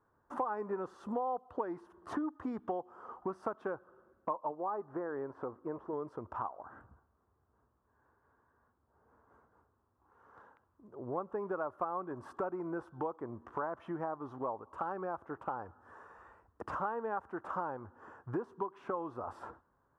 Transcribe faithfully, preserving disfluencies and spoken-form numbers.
find in a small place two people with such a, a, a wide variance of influence and power. One thing that I've found in studying this book, and perhaps you have as well, that time after time, time after time, this book shows us